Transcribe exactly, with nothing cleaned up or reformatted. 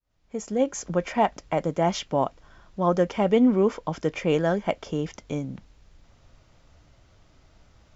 his legs were trapped at the dashboard while the cabin roof of the trailer had caved in